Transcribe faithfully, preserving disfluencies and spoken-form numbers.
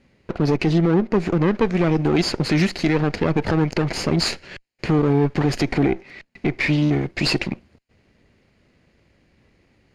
On a quasiment même pas vu, on n'a même pas vu l'arrêt de Norris, on sait juste qu'il est rentré à peu près en même temps que Sainz pour, euh, pour rester collé. Et puis, euh, puis c'est tout.